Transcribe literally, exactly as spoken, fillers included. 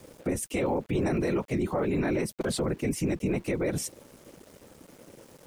pues qué opinan de lo que dijo Avelina Lesper sobre que el cine tiene que verse.